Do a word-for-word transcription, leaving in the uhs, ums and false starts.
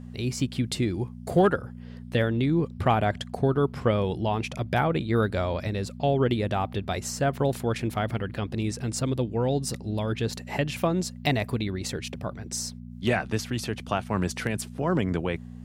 A C Q two, Quarter. Their new product, Quarter Pro, launched about a year ago and is already adopted by several Fortune five hundred companies and some of the world's largest hedge funds and equity research departments. Yeah, this research platform is transforming the way